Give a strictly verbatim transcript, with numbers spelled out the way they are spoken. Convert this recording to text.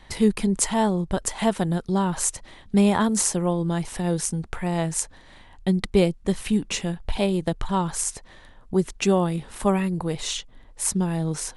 Who can tell but heaven at last may answer all my thousand prayers, and bid the future pay the past with joy for anguish, smiles